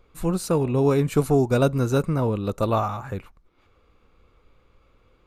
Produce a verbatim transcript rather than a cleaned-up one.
فرصة واللي هو ايه نشوفه جلدنا ذاتنا ولا طلع حلو.